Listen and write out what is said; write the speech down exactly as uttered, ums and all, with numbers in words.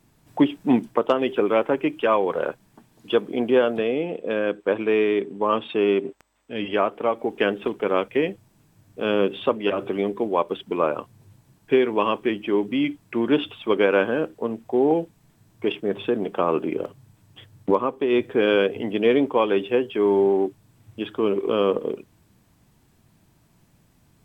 कुछ पता नहीं चल रहा था कि क्या हो रहा है। जब इंडिया ने पहले वहाँ से यात्रा को कैंसिल करा के सब यात्रियों को वापस बुलाया, फिर वहाँ पे जो भी टूरिस्ट्स वगैरह हैं उनको कश्मीर से निकाल दिया। वहाँ पे एक इंजीनियरिंग कॉलेज है जो जिसको